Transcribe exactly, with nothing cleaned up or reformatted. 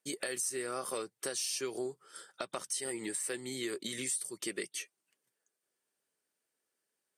Louis Elzéar Taschereau appartient à une famille illustre au Québec.